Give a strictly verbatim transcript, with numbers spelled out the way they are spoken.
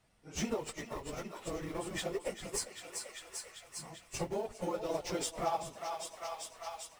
židovskí proroci, ktorí rozmýšľali eticky. Čo Boh povedal a čo je správne.